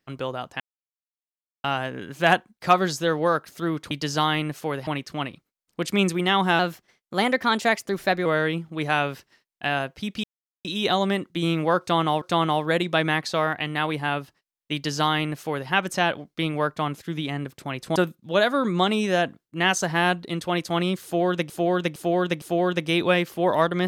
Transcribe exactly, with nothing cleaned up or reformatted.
build out town. Uh, that covers their work through design for the twenty twenty, which means we now have lander contracts through February. We have a P P E element being worked on, worked on already by Maxar, and now we have the design for the habitat being worked on through the end of twenty twenty. So whatever money that NASA had in twenty twenty for the for the for the for the Gateway for Artemis